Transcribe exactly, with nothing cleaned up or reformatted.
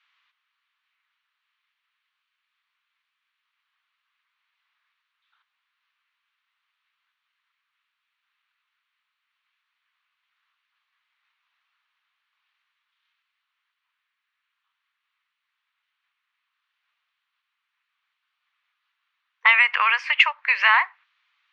Evet, orası çok güzel.